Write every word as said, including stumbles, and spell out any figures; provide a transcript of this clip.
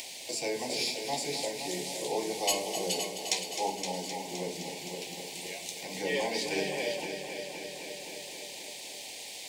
I say a massive, massive thank you for all your hard work organising the wedding and your management.